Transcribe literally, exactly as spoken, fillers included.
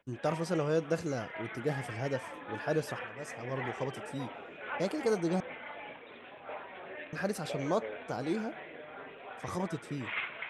انت تعرف مثلا لو هي داخله واتجاهها في الهدف والحارس راح لمسها برضه وخبطت فيه، هي كده كده اتجاهها الحارس عشان نط عليها فخبطت فيه.